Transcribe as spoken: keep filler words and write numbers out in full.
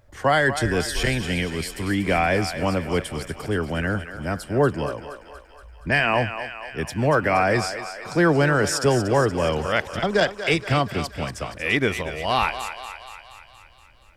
Prior to this changing, it was three guys, one of which was the clear winner, and that's Wardlow. Now, it's more guys. Clear winner is still Wardlow. Correct. I've got eight confidence points on it. Eight is a lot.